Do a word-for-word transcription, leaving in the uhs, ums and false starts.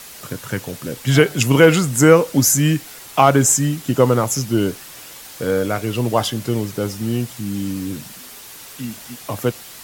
Très, très complet. Puis je, je voudrais juste dire aussi Odyssey, qui est comme un artiste de euh, la région de Washington aux États-Unis, qui, il, il, en fait,